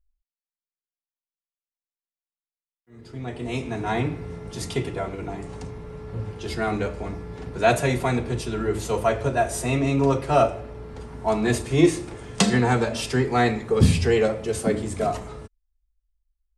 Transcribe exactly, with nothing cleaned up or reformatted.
Between like an eight and a nine, just kick it down to a nine. Just round up one. But that's how you find the pitch of the roof. So if I put that same angle of cut on this piece, you're gonna have that straight line that goes straight up just like he's got.